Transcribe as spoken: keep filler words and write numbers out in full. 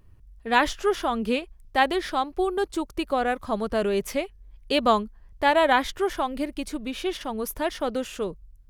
রাষ্ট্রসঙ্ঘে তাদের সম্পূর্ণ চুক্তি করার ক্ষমতা রয়েছে এবং তারা রাষ্ট্রসঙ্ঘের কিছু বিশেষ সংস্থার সদস্য।